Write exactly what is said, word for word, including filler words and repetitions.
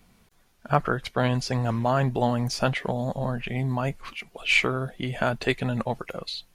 After experiencing a mind-blowing sensual orgy, Mike was sure he had taken an overdose.